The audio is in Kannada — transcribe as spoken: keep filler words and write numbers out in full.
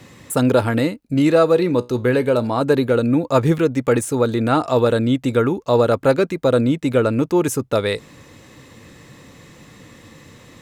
ಸಂಗ್ರಹಣೆ, ನೀರಾವರಿ ಮತ್ತು ಬೆಳೆಗಳ ಮಾದರಿಗಳನ್ನು ಅಭಿವೃದ್ಧಿಪಡಿಸುವಲ್ಲಿನ ಅವರ ನೀತಿಗಳು ಅವರ ಪ್ರಗತಿಪರ ನೀತಿಗಳನ್ನು ತೋರಿಸುತ್ತವೆ.